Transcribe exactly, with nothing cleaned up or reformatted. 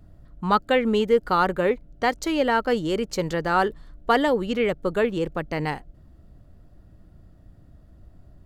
மக்கள் மீது கார்கள் தற்செயலாக ஏறிச் சென்றதால் பல உயிரிழப்புகள் ஏற்பட்டன.